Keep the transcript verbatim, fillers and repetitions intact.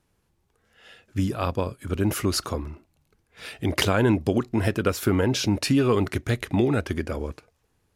Wie aber über den Fluss kommen? In kleinen Booten hätte das für Menschen, Tiere und Gepäck Monate gedauert.